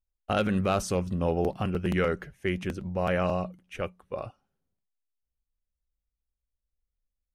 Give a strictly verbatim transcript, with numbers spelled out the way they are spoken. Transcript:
Ivan Vasov's novel "Under the Yoke" features Boyar Chukva.